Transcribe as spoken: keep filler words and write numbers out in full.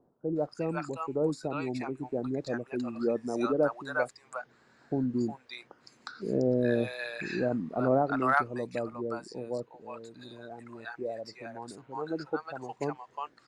خیلی وقتا هم با صدای کمی و موقعی که جمعیت حالا خیلی زیاد نبوده رفتیم و خوندیم علیرغم اینکه حالا بعضی از اوقات نیروهای امنیتی عربستان مانع شدن، ولی خب کماکان